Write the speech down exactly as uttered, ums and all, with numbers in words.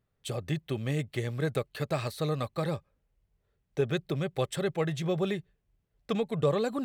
ଯଦି ତୁମେ ଏ ଗେମ୍‌ରେ ଦକ୍ଷତା ହାସଲ ନକର, ତେବେ ତୁମେ ପଛରେ ପଡ଼ିଯିବ ବୋଲି ତୁମକୁ ଡର ଲାଗୁନି?